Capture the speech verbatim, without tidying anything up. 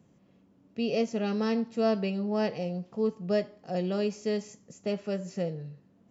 P S Raman Chua Beng Huat and Cuthbert Aloysius Shepherdson